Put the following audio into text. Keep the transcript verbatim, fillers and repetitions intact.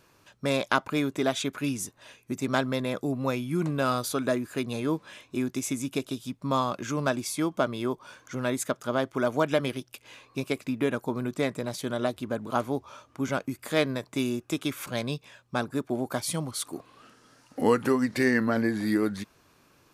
Mais après, ils ont lâché prise. Ils ont malmené au moins une soldat ukrainien et ils ont saisi quelques équipements journalistes, parmi eux, journalistes qui travaillent pour la Voix de l'Amérique. Il y a quelques leaders de la communauté internationale là qui battent bravo pour Jean Ukraine te teke freiné malgré provocation Moscou. Autorité Malaisie ont dit